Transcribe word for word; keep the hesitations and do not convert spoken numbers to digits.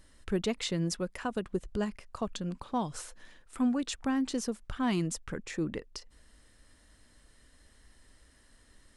Projections were covered with black cotton cloth, from which branches of pines protruded.